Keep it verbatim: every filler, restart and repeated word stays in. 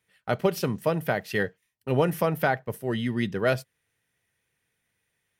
I put some fun facts here. And one fun fact before you read the rest.